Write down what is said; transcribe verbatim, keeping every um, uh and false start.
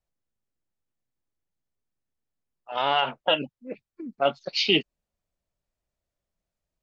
ああ、懐かしい。